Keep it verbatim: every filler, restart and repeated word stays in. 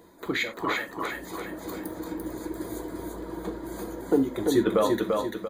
Push up, push up, push up, push up. And you can see the belt. See the belt.